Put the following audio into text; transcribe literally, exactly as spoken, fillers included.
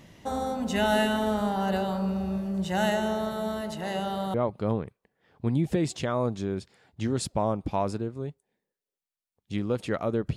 You're outgoing. When you face challenges, do you respond positively? Do you lift your other people